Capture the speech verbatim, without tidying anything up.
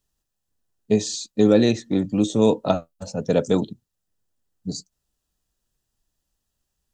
Es, el ballet es incluso hasta terapéutico.